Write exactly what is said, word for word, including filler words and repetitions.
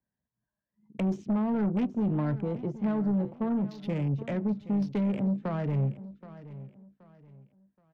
A smaller weekly market is held in the Corn Exchange every Tuesday and Friday.